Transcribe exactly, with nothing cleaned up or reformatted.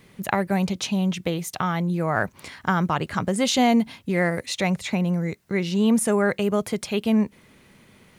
are going to change based on your um, body composition, your strength training re- regime. So we're able to take in